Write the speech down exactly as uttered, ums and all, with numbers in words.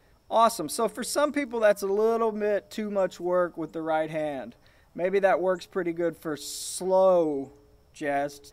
Awesome. So for some people, that's a little bit too much work with the right hand. Maybe that works pretty good for slow jazz